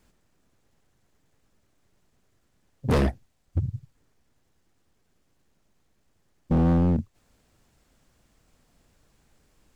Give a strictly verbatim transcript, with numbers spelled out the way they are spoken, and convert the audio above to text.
네. 음,